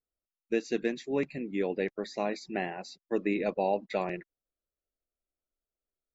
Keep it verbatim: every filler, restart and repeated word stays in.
This eventually can yield a precise mass for the evolved giant.